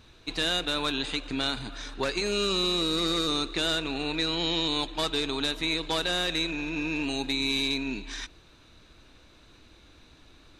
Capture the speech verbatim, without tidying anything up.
الكتاب والحكمة وإن كانوا من قبل لفي ضلال مبين.